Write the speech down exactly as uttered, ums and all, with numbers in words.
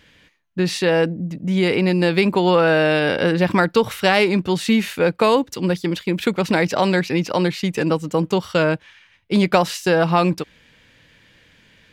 Dus uh, die je in een winkel uh, zeg maar toch vrij impulsief uh, koopt. Omdat je misschien op zoek was naar iets anders en iets anders ziet. En dat het dan toch uh, in je kast uh, hangt.